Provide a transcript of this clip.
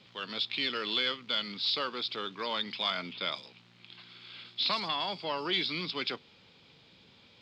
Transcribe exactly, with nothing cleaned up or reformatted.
where Miss Keeler lived and serviced her growing clientele. Somehow, for reasons which